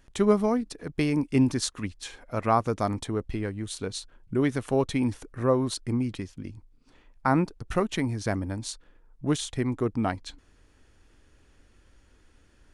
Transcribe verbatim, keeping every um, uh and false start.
To avoid being indiscreet uh, rather than to appear useless, Louis the fourteenth rose immediately, and, approaching his eminence, wished him good night.